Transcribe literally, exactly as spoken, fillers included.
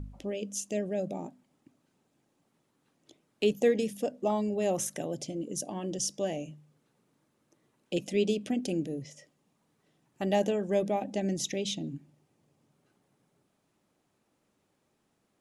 operates their robot. A thirty-foot-long whale skeleton is on display. A three D printing booth. Another robot demonstration.